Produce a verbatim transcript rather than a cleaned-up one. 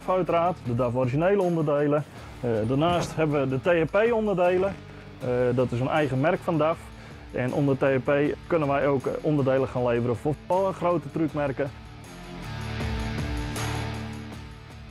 uiteraard, de D A F originele onderdelen. Uh, daarnaast hebben we de T H P onderdelen. Uh, dat is een eigen merk van D A F. En onder T H P kunnen wij ook onderdelen gaan leveren voor alle grote truckmerken.